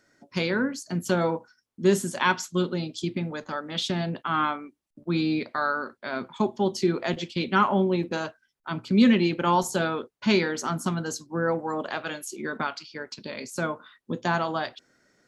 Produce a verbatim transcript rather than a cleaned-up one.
payers. And so this is absolutely in keeping with our mission. Um, we are uh, hopeful to educate not only the um, community, but also payers on some of this real world evidence that you're about to hear today. So with that, I'll let